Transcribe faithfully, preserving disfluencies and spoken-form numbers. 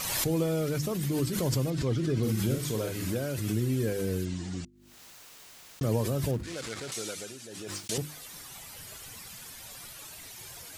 Pour le restant du dossier concernant le projet d'Evolugen sur la rivière, il est euh, d'avoir rencontré la préfète de la vallée de la Gatineau.